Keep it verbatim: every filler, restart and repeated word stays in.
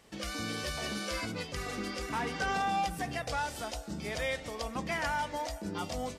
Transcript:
Ay, no sé qué pasa, que de todo nos quejamos, a muchos